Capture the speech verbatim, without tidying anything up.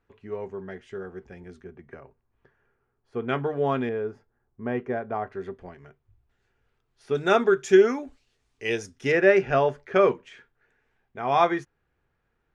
look you over, make sure everything is good to go. So number one is make that doctor's appointment. So number two is get a health coach. Now, obviously,